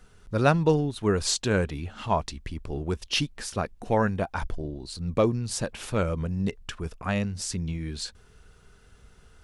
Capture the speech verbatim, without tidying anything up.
The Lamboles were a sturdy, hearty people, with cheeks like quarrender apples, and bones set firm and knit with iron sinews.